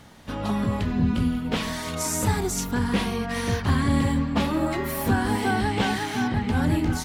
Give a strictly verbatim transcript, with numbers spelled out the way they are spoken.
Only satisfied.